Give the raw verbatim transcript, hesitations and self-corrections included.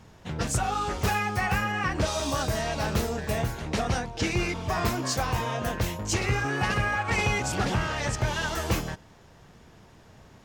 I'm so glad that I know more than I knew then. Gonna keep on trying until I reach my highest ground.